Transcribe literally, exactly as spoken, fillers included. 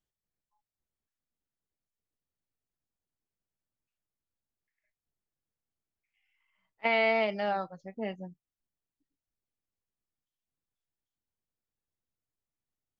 É, não, com certeza.